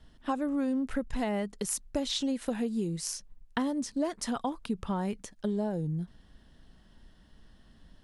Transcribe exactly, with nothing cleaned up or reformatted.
Have a room prepared especially for her use, and let her occupy it alone.